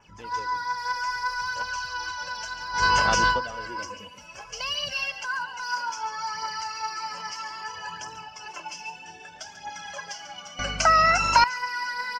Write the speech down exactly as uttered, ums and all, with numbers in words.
देखिए आप इसको डांस भी कर सकते हैं।